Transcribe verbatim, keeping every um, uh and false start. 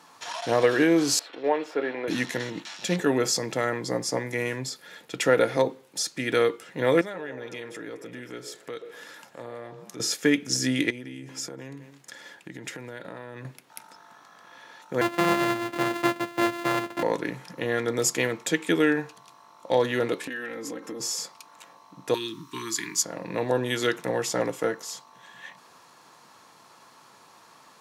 Now there is one setting that you can tinker with sometimes on some games to try to help speed up. You know, there's not very many games where you have to do this, but uh, this fake Z eighty setting, you can turn that on. Like quality. And in this game in particular, all you end up hearing is like this dull buzzing sound. No more music, no more sound effects.